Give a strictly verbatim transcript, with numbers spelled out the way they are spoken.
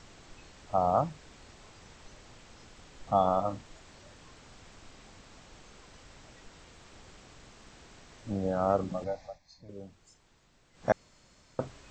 हाँ हाँ। यार मगरमच्छ